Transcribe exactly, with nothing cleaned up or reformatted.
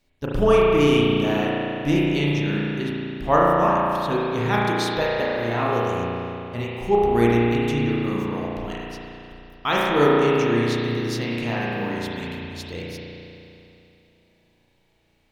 The point being that being injured is part of life, so you have to expect that reality and incorporate it into your overall plans. I throw injuries into the same category as making mistakes.